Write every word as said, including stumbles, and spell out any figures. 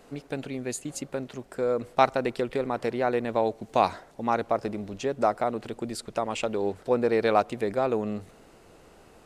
Mic pentru investiții, pentru că partea de cheltuieli materiale ne va ocupa o mare parte din buget. Dacă anul trecut discutam așa de o pondere relativ egală, un